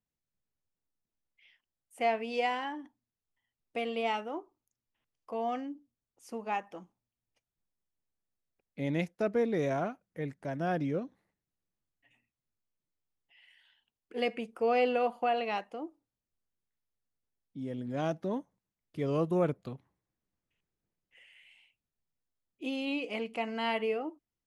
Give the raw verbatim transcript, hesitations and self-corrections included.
Se había peleado con su gato. En esta pelea, el canario Le picó el ojo al gato. y el gato quedó tuerto. Y el canario